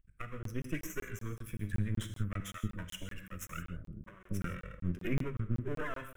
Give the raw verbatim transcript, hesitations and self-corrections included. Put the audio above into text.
Aber das Wichtigste, es sollte für die Thüringische Verwandtschaft ein Sprechplatz sein. Und irgendwo mit dem Oberlauf